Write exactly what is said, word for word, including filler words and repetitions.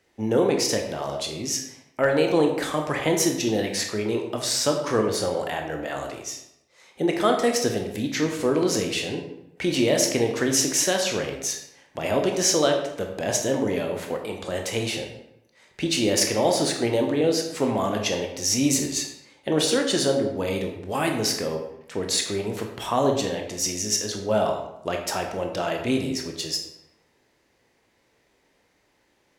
Nomics technologies are enabling comprehensive genetic screening of subchromosomal abnormalities. In the context of in vitro fertilization, P G S can increase success rates by helping to select the best embryo for implantation. P G S can also screen embryos for monogenic diseases, and research is underway to widen the scope towards screening for polygenic diseases as well, like type one diabetes, which is